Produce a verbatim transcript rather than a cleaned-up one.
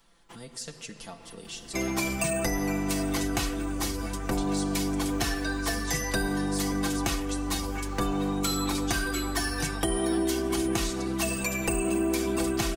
I accept your calculations, Captain.